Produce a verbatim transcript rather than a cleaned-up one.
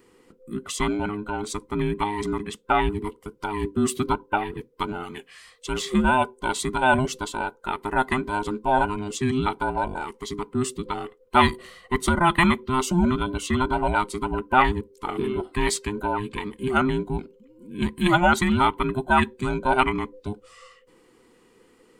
yksi semmoinen kanssa, että niitä on esimerkiksi päivitetty tai ei pystytä päivittämään, niin se olisi hyvä ottaa sitä alusta saakka, että rakentaa sen palvelun sillä tavalla, että sitä pystytään, tai että se on rakennettu ja suunniteltu sillä tavalla, että sitä voi päivittää niin kesken kaiken, ihan niin kuin, ihan vaan sillä, että niin kuin kaikki on kohdennettu